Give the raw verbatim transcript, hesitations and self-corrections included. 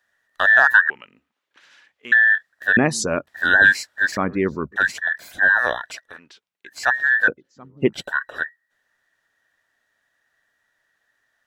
A Gothic woman. In Vanessa likes this idea of replacing art, and it's something that Hitchcock